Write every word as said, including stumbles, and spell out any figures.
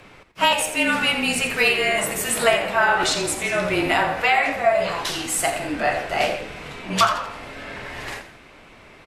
Hey Spinobin music readers, this is Lenka wishing Spinobin a very very happy second birthday. Mwah.